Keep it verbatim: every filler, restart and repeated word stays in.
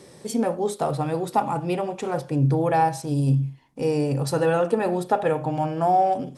Sí me gusta, o sea, me gusta, admiro mucho las pinturas y, eh, o sea, de verdad que me gusta, pero como no.